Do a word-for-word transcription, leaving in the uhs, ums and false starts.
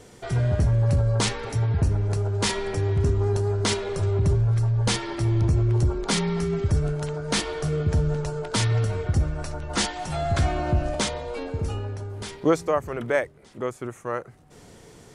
We'll start from the back, go to the front.